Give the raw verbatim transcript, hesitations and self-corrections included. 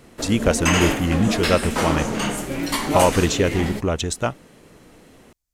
ca să nu le fie niciodată foame. Au apreciat ei lucrul acesta?